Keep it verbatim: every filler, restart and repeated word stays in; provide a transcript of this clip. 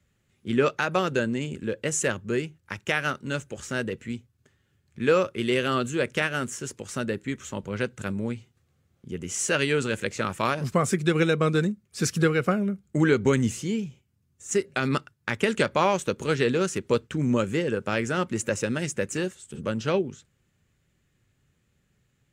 il a abandonné le S R B à quarante-neuf pour cent d'appui. Là, il est rendu à quarante-six pour cent d'appui pour son projet de tramway. Il y a des sérieuses réflexions à faire. Vous pensez qu'il devrait l'abandonner? C'est ce qu'il devrait faire, là? Ou le bonifier. C'est, à quelque part, ce projet-là, c'est pas tout mauvais, là. Par exemple, les stationnements incitatifs, c'est une bonne chose.